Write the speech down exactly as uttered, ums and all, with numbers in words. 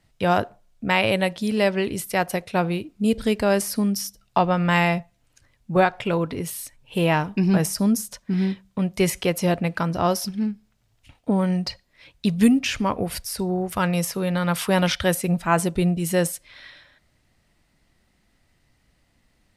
ja, mein Energielevel ist derzeit, glaube ich, niedriger als sonst, aber mein Workload ist höher mhm. als sonst. Mhm. Und das geht sich halt nicht ganz aus. Mhm. Und ich wünsche mir oft so, wenn ich so in einer, vor einer stressigen Phase bin, dieses